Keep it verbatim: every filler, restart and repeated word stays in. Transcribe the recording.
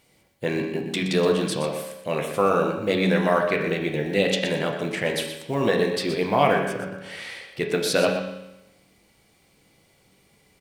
and due diligence on a, on a firm, maybe in their market or maybe in their niche, and then help them transform it into a modern firm. Get them set up